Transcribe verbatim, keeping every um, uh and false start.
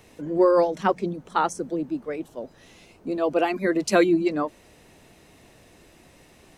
world. How can you possibly be grateful? You know, but I'm here to tell you, you know,